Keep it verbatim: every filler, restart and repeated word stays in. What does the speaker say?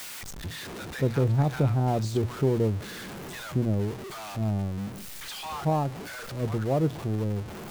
but they have to have this sort of, you know, um, talk at the water school where